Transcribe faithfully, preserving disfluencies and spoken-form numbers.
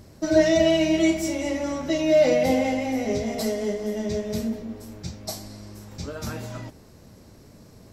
Played it till the end.